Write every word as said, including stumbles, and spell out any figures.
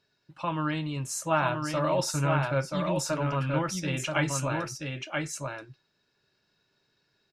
Pomeranian Slavs Pomeranian are also Slavs known to have even settled on North Age Iceland. Iceland.